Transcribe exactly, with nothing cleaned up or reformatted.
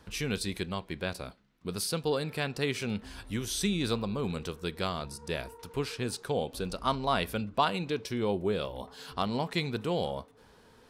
Opportunity could not be better. With a simple incantation, you seize on the moment of the guard's death to push his corpse into unlife and bind it to your will, unlocking the door